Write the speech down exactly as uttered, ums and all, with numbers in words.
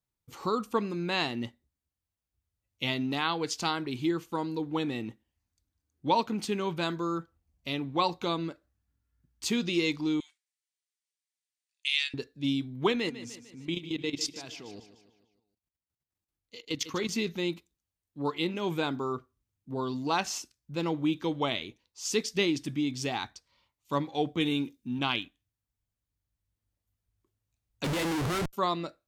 We've heard from the men, and now it's time to hear from the women. Welcome to November, and welcome to the Igloo and the Women's Media Day Special. It's crazy to think we're in November. We're less than a week away, six days to be exact, from opening night. Again, you heard from